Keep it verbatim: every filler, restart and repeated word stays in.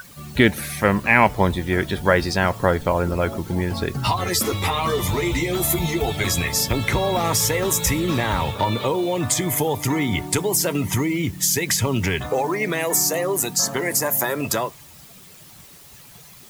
good from our point of view. It just raises our profile in the local community. Harness the power of radio for your business and call our sales team now on oh one two four three, seven seven three, six hundred or email sales at spirit f m dot com.